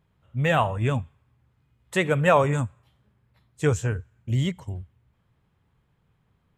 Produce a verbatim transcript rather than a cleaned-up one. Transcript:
妙用，这个妙用就是离苦。